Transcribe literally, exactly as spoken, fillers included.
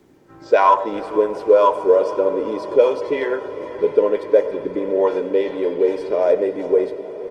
Southeast wind swell for us on the East Coast here, but don't expect it to be more than maybe a waist high, maybe waist